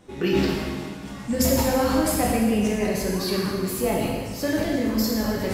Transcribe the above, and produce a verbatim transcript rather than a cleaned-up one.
Brito. Nuestro trabajo está pendiente de resolución judicial. Solo tendremos una protección.